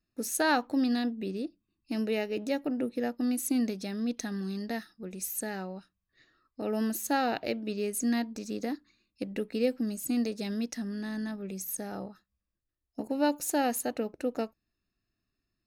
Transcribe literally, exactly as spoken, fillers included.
Ku ssaawa kkumi na bbiri embuyaga ejja kuddukira ku misinde gya mita mwenda buli ssaawa. Olwo mu ssaawa ebbiri ezinaddirira eddukire ku misinde gya mita munaana buli ssaawa. Okuva ku ssaawa ssatu okutuuka